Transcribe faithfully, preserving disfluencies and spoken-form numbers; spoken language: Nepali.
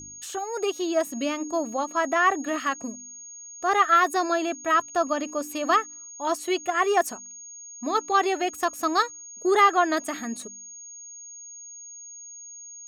वर्षौँदेखि यस ब्याङ्कको वफादार ग्राहक हुँ, तर आज मैले प्राप्त गरेको सेवा अस्वीकार्य छ। म पर्यवेक्षकसँग कुरा गर्न चाहन्छु!